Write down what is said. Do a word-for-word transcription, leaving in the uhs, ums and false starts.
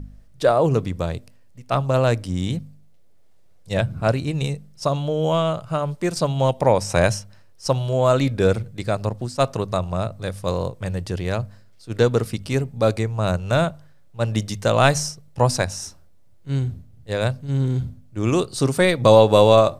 jauh lebih baik. Ditambah lagi ya, hari ini semua hampir semua proses, semua leader di kantor pusat terutama level manajerial sudah berpikir bagaimana mendigitalize proses. Hmm. Ya kan? Hmm. Dulu survei bawa-bawa